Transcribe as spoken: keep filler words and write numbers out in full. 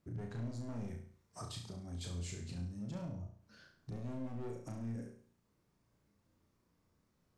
mekanizmayı açıklamaya çalışıyor kendince ama dediğim gibi hani